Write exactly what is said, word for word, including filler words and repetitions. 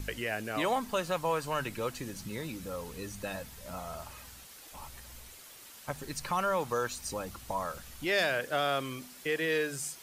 But yeah, no. You know, one place I've always wanted to go to that's near you though is that. Uh, fuck. I, it's Conor Oberst's like bar. Yeah, um, it is.